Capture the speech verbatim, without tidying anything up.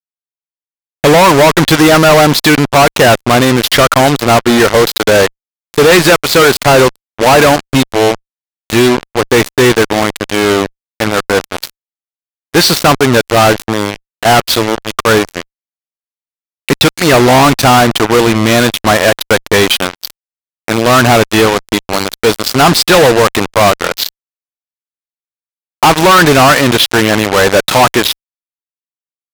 Hello and welcome to the M L M Student Podcast. My name is Chuck Holmes and I'll be your host today. Today's episode is titled, Why Don't People Do What They Say They're Going to Do in Their Business? This is something that drives me absolutely crazy. It took me a long time to really manage my expectations and learn how to deal with people in this business, and I'm still a work in progress. I've learned in our industry anyway that talk is